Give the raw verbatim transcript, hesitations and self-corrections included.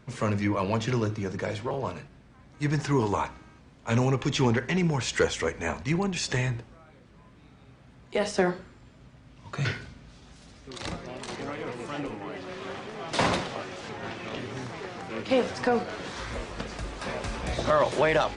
in front of you, I want you to let the other guys roll on it. You've been through a lot. I don't want to put you under any more stress right now. Do you understand? Yes, sir. Okay. Okay, let's go. Earl, wait up.